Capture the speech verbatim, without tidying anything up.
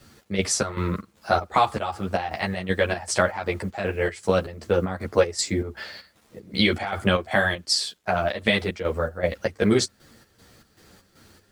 make some uh, profit off of that, and then you're going to start having competitors flood into the marketplace who you have no apparent uh, advantage over, right? Like the Moose